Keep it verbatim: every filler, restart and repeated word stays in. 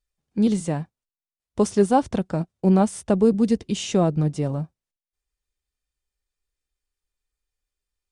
Нельзя. После завтрака у нас с тобой будет еще одно дело.